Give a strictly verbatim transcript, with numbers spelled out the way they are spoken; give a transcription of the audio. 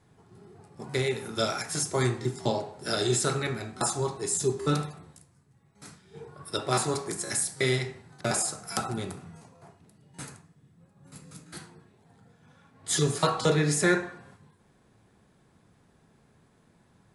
Okay, the access point default uh, username and password is super. The password is sp plus admin. To factory reset,